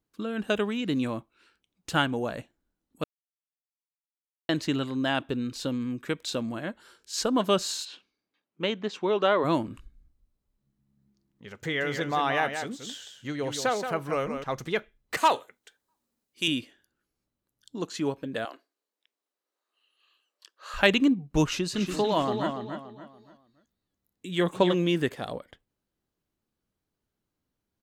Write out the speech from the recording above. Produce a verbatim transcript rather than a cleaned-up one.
learned how to read in your time away. Well, fancy little nap in some crypt somewhere. Some of us made this world our own. It appears, appears in my, in my absence, absence, you yourself, yourself have learned, learned how to be a coward. He looks you up and down. Hiding in bushes in full armor. armor. You're calling You're... me the coward.